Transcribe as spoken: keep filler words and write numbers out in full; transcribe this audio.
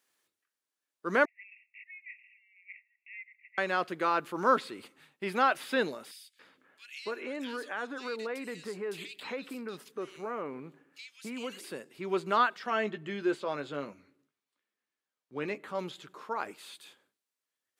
Remember, crying out to God for mercy. He's not sinless. But in as it related to his taking the, the throne, he was sent. He was not trying to do this on his own. When it comes to Christ,